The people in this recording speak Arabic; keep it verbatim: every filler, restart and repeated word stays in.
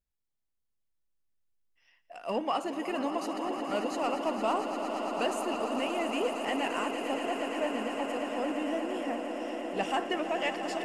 هم اصلا الفكره ان هم صوتهم ملوش علاقه ببعض. بس الاغنيه دي انا قعدت فتره فاكره ان مدحت صالح هو اللي بيغنيها، لحد ما فجاه اكتشفت